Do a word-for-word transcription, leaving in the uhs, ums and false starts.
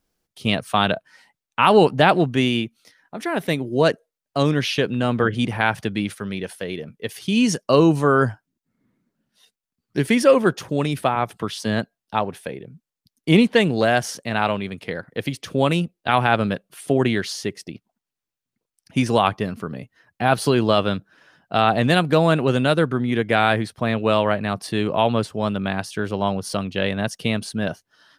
can't find a, I will, that will be, I'm trying to think what ownership number he'd have to be for me to fade him. If he's over, if he's over twenty-five percent, I would fade him. Anything less, and I don't even care. If he's twenty, I'll have him at forty or sixty. He's locked in for me. Absolutely love him. Uh, and then I'm going with another Bermuda guy who's playing well right now too. Almost won the Masters along with Sung Jae, and that's Cam Smith.